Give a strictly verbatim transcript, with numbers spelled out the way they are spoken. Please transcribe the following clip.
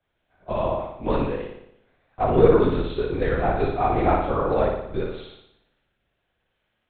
uh, Monday. I'm literally just sitting there, and I just, I mean, I turned like this.